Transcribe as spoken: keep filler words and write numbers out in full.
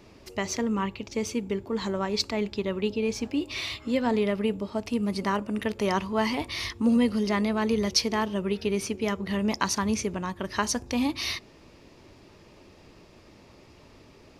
Special market जैसी बिल्कुल हलवाई स्टाइल की रबड़ी की रेसिपी। ये वाली रबड़ी बहुत ही मज़ेदार बनकर तैयार हुआ है। मुंह में घुल जाने वाली लच्छेदार रबड़ी की रेसिपी आप घर में आसानी से बनाकर खा सकते हैं।